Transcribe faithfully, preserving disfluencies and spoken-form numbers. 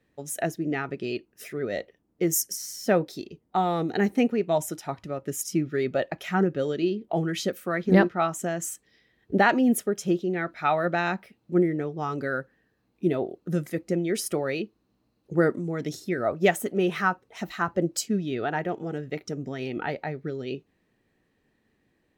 as we navigate through it is so key. Um, and I think we've also talked about this too, Brie, but accountability, ownership for our healing yep. process. That means we're taking our power back when you're no longer, you know, the victim in your story. We're more the hero. Yes, it may have, have happened to you, and I don't want to victim blame. I, I really,